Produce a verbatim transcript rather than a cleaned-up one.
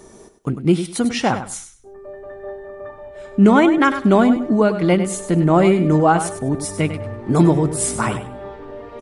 Und nicht zum Scherz. Neun nach neun Uhr glänzte neu Noahs Bootsdeck Nummer zwei.